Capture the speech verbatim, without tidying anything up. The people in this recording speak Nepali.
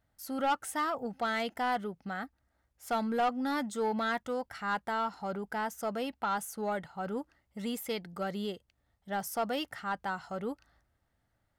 सुरक्षा उपायका रूपमा, संलग्न जोमाटो खाताहरूका सबै पासवर्डहरू रिसेट गरिए र सबै खाताहरू